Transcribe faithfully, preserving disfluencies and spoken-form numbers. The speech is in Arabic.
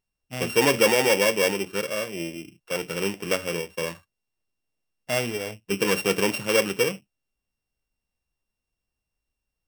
مم. بس هما اتجمعوا مع بعض وعملوا فرقة وكانت أغانيهم كلها حلوة بصراحة. ايوه ايوه. أنت ما سمعتلهمش حاجة قبل كده؟